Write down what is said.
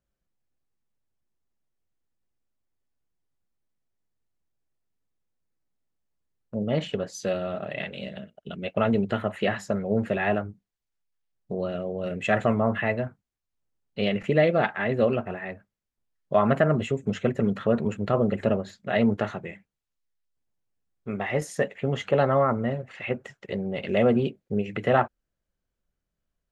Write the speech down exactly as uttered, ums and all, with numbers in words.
ماشي، بس آه، يعني آه، لما يكون عندي منتخب فيه أحسن نجوم في العالم و- ومش عارف أعمل معاهم حاجة. يعني في لعيبة، عايز أقول لك على حاجة. وعامة أنا بشوف مشكلة المنتخبات، ومش منتخب إنجلترا بس، ده أي منتخب يعني. بحس في مشكلة نوعا ما في حتة إن اللعيبة دي مش بتلعب